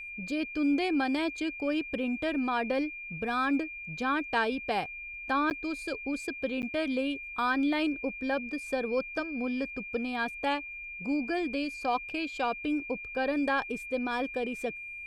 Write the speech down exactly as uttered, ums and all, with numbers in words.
जे तुं'दे मनै च कोई प्रिंटर माडल, ब्रांड जां टाइप ऐ, तां तुस उस प्रिंटर लेई आनलाइन उपलब्ध सर्वोत्तम मुल्ल तुप्पने आस्तै गूगल दे सौखे शापिंग उपकरण दा इस्तेमाल करी सकदे ओ।